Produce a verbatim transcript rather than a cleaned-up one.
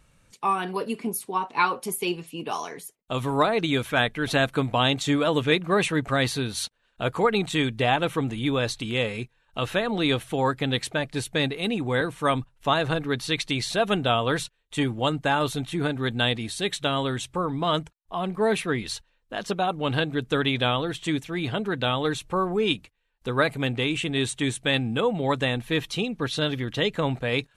on what you can swap out to save a few dollars. A variety of factors have combined to elevate grocery prices. According to data from the U S D A, a family of four can expect to spend anywhere from five hundred sixty-seven dollars to one thousand two hundred ninety-six dollars per month on groceries. That's about one hundred thirty dollars to three hundred dollars per week. The recommendation is to spend no more than fifteen percent of your take-home pay